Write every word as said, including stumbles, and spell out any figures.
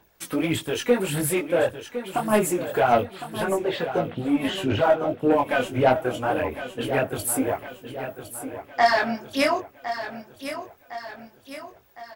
turistas, quem vos visita está mais educado, já não deixa tanto lixo, já não coloca as beatas na areia, as beatas de cigarro. Um, eu, um, eu, um, eu